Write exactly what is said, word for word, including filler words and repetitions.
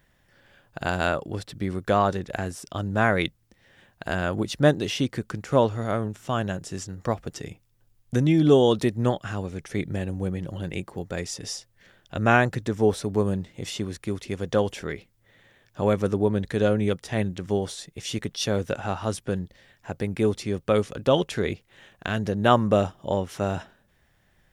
uh, was to be regarded as unmarried, uh, which meant that she could control her own finances and property. The new law did not, however, treat men and women on an equal basis. A man could divorce a woman if she was guilty of adultery. However, the woman could only obtain a divorce if she could show that her husband had been guilty of both adultery and a number of uh,